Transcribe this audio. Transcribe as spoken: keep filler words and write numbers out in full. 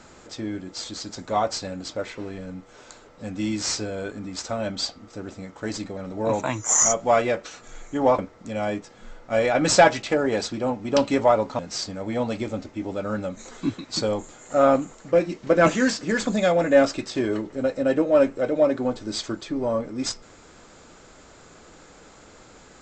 It's just it's a godsend, especially in in these uh, in these times with everything crazy going on in the world. Oh, thanks. Uh, well, yeah, you're welcome. You know, I, I I'm a Sagittarius. We don't we don't give idle comments. You know, we only give them to people that earn them. So, um, but but now here's here's one thing I wanted to ask you too, and I, and I don't want to I don't want to go into this for too long. At least